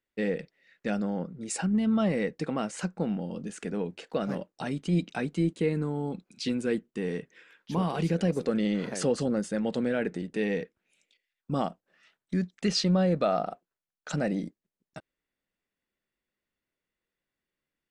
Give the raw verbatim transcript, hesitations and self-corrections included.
で、で、あの、に、さんねんまえ、っていうかまあ昨今もですけど、結構あはい。の、アイティー、アイティー 系の人材って、まあありがたい重宝されますね。ことに、はい。そうそうなんですね、求められていて、まあ、言ってしまえば、かなり